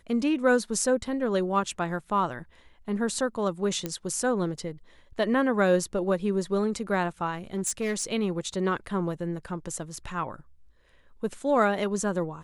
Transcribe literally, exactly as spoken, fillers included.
Indeed, Rose was so tenderly watched by her father, and her circle of wishes was so limited, that none arose but what he was willing to gratify, and scarce any which did not come within the compass of his power. With Flora it was otherwise.